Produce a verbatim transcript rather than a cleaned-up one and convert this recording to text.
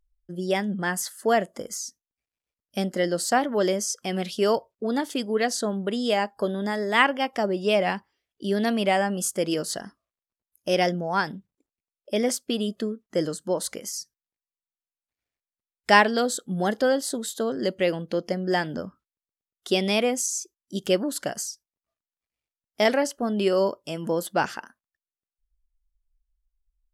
vían más fuertes. Entre los árboles emergió una figura sombría con una larga cabellera y una mirada misteriosa. Era el Moán, el espíritu de los bosques. Carlos, muerto del susto, le preguntó temblando: ¿Quién eres y qué buscas? Él respondió en voz baja: